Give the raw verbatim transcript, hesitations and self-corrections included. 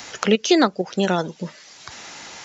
Включи на кухне радугу.